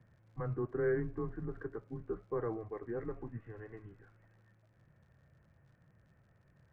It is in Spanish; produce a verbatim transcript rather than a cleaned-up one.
Mandó traer entonces las catapultas para bombardear la posición enemiga.